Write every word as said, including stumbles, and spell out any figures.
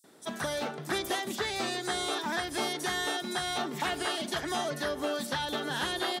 في تمشي مع في دمه حفيد حمود ابو سالم هاني